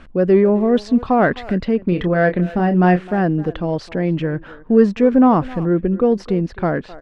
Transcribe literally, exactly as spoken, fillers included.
Whether your horse and cart can take me to where I can find my friend, the tall stranger, who was driven off in Reuben Goldstein's cart.